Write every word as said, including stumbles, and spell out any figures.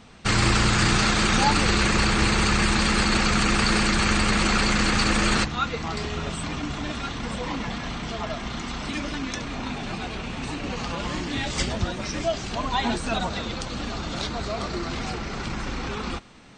Aynı.